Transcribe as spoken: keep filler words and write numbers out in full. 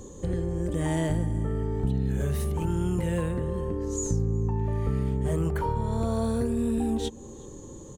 At her fingers and conjured